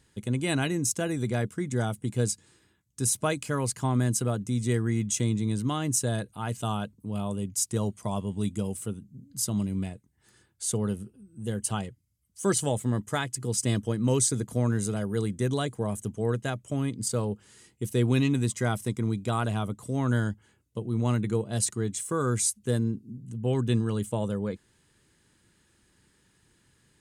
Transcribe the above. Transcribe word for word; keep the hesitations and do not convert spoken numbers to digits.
And again, I didn't study the guy pre-draft because despite Carroll's comments about D J Reed changing his mindset, I thought, well, they'd still probably go for someone who met sort of their type. First of all, from a practical standpoint, most of the corners that I really did like were off the board at that point. And so if they went into this draft thinking we got to have a corner, but we wanted to go Eskridge first, then the board didn't really fall their way.